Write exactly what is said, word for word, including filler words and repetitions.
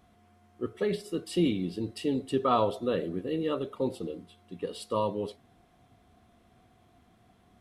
Replace the T's in Tim Tebow's name with any other consonant to get Star Wars.